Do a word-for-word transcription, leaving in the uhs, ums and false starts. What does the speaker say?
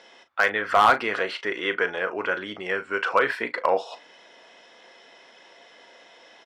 Eine waagerechte Ebene oder Linie wird häufig auch